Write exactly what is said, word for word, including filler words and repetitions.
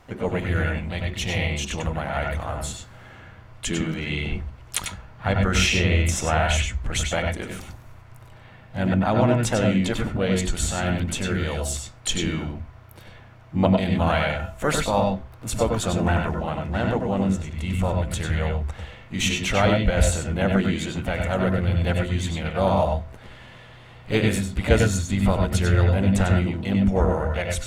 click over here and make a change to one of my icons to the hypershade slash perspective. And I want to tell you different ways to assign materials to in Maya. First of all, let's focus on Lambda one. Lambda one is the default material. You should try your best to never use it. In fact, I recommend never using it at all. It is because it's default material. Anytime you import or export